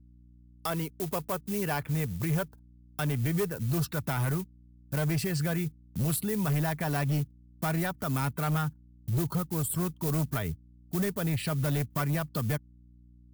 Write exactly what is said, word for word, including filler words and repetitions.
अनि उपपत्नी राख्ने बृहत अनि विविध दुष्टताहरू र विशेष गरी मुस्लिम महिलाका लागि पर्याप्त मात्रामा दुःखको स्रोतको रूपलाई कुनै पनि शब्दले पर्याप्त व्यक्त